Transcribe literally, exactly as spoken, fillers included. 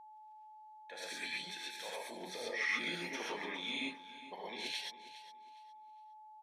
Das Gebiet ist aufgrund seiner schwierigen Topologie noch nicht